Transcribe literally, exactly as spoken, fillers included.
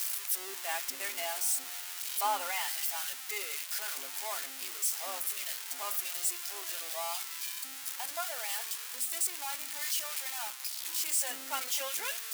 food back to their nests. Father Ant had found a big kernel of corn, and he was huffing and puffing as he pulled it along. And Mother Ant was busy lining her children up. She said, "Come, children,